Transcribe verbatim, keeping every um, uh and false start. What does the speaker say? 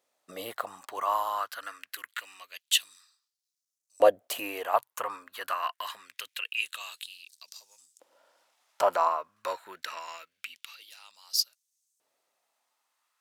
मेकं पुरातनं दुर्गम् अगच्छम्। मध्ये रात्रं यदा अहं तत्र एकाकी अभवम् तदा बहुधा बिभयामास।